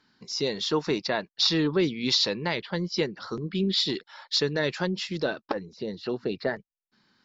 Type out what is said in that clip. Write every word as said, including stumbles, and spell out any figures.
线收费站是位于神奈川县横滨市神奈川区的本线收费站。